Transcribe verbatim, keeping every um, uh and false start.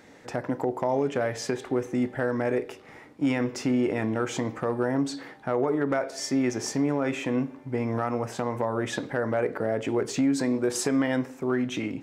Technical college, I assist with the paramedic, E M T, and nursing programs. Uh, what you're about to see is a simulation being run with some of our recent paramedic graduates using the SimMan three G.